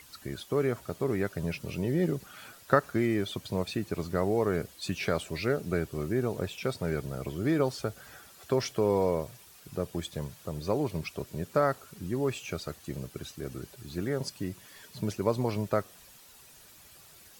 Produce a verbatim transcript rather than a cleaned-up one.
история, в которую я, конечно же, не верю, как и, собственно, во все эти разговоры сейчас уже, до этого верил, а сейчас, наверное, разуверился в то, что, допустим, там с Залужным что-то не так, его сейчас активно преследует Зеленский. В смысле, возможно, так